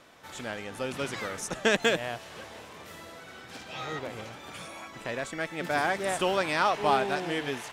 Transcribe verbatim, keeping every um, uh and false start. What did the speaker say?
shenanigans. Those those are gross. Yeah. What do we got here? Okay, actually making it back, yeah. Stalling out, but Ooh. that move is